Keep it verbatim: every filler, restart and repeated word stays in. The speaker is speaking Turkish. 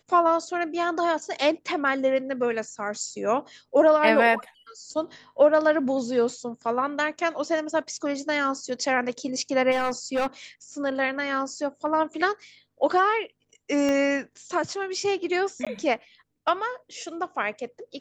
falan, sonra bir anda hayatının en temellerini böyle sarsıyor. Oralarla Evet. oynuyorsun, oraları bozuyorsun falan derken o senin mesela psikolojine yansıyor, çevrendeki ilişkilere yansıyor, sınırlarına yansıyor falan filan. O kadar e, saçma bir şeye giriyorsun ki. Ama şunu da fark ettim.